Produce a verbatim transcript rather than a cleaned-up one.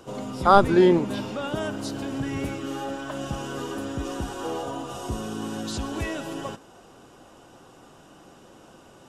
Sadly,